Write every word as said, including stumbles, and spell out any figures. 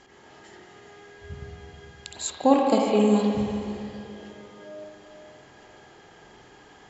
сколько фильмов